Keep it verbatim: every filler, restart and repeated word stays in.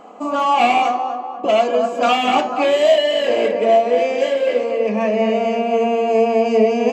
बरसा के गए हैं।